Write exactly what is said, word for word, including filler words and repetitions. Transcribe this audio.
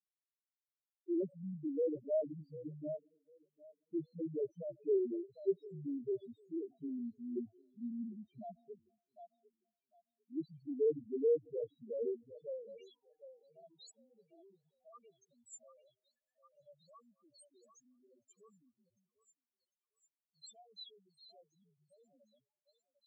Let's read the word of God. He said that this Samuel chapter sixteen, verses fourteen through the end of the chapter. This is the word of the Lord for us today. It says,